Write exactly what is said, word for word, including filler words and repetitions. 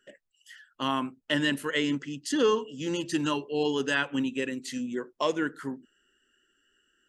Um, and then for A M P two, you need to know all of that when you get into your other career